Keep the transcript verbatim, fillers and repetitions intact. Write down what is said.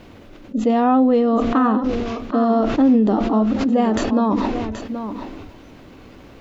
There will are a end of that now.